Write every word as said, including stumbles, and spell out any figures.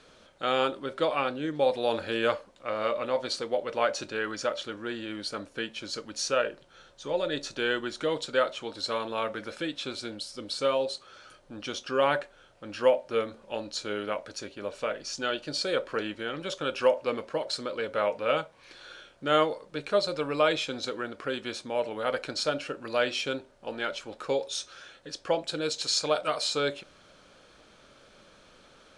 And we've got our new model on here, uh, and obviously what we'd like to do is actually reuse them features that we'd saved. So all I need to do is go to the actual design library, the features themselves, and just drag and drop them onto that particular face. Now you can see a preview, and I'm just going to drop them approximately about there. Now, because of the relations that were in the previous model, we had a concentric relation on the actual cuts. It's prompting us to select that circular.